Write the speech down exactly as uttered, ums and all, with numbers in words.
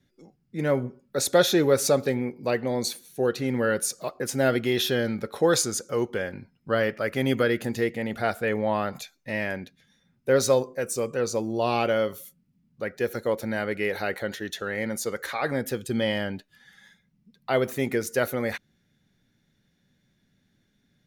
you know, especially with something like Nolans fourteen, where it's it's navigation, the course is open, right? Like anybody can take any path they want, and there's a it's a there's a lot of like difficult to navigate high country terrain, and so the cognitive demand, I would think, is definitely